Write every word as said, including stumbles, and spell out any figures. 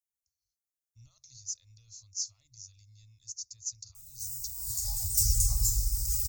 Nördliches Ende von zwei dieser Linien ist der zentrale Südbahnhof.